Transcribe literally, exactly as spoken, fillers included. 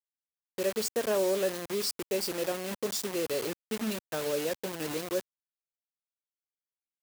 Per aquesta raó, la lingüística generalment considera el pidgin hawaià com una llengua extinta.